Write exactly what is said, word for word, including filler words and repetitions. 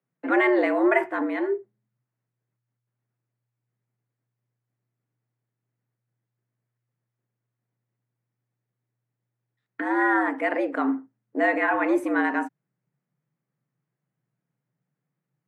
¿Ponen legumbres también? Ah, qué rico. Debe quedar buenísima la casa.